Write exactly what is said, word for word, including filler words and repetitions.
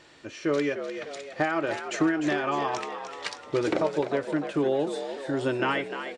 I'll show you how to trim that off with a couple different tools. Here's a knife